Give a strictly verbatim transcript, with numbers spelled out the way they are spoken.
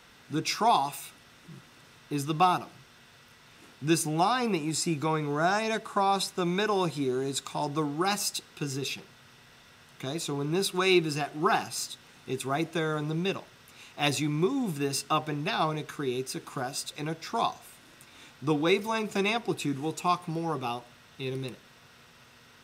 The trough is the bottom. This line that you see going right across the middle here is called the rest position. Okay, so when this wave is at rest, it's right there in the middle. As you move this up and down, it creates a crest and a trough. The wavelength and amplitude we'll talk more about in a minute.